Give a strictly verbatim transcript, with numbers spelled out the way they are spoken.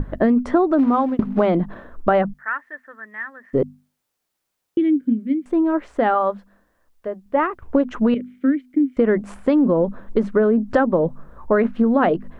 until the moment when, by a process of analysis, in convincing ourselves that that which we at first considered single is really double, or if you like,